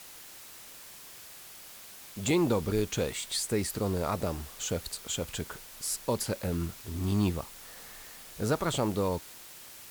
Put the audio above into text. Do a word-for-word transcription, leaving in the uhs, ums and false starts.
Dzień dobry, cześć. Z tej strony Adam Szewc-Szewczyk z O C M Niniwa. Zapraszam do